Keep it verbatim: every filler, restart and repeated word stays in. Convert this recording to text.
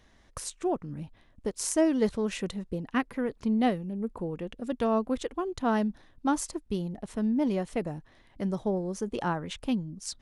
Extraordinary that so little should have been accurately known and recorded of a dog which at one time must have been a familiar figure in the halls of the Irish kings.